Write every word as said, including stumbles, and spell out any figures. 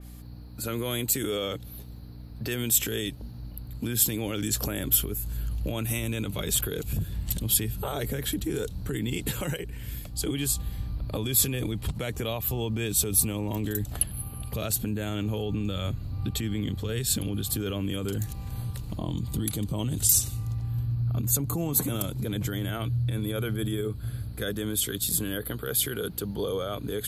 So I'm going to uh, demonstrate loosening one of these clamps with one hand and a vice grip. And we'll see if ah, I can actually do that. Pretty neat. All right. So we just uh, loosen it. We backed it off a little bit so it's no longer clasping down and holding the, the tubing in place. And we'll just do that on the other um, three components. Um, some coolant gonna gonna drain out. In the other video, the guy demonstrates using an air compressor to, to blow out the extra